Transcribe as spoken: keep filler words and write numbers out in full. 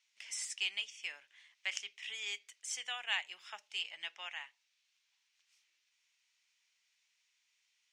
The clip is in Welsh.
Cysgu neithiwr, felly pryd sydd ora i'w chodi yn y bore?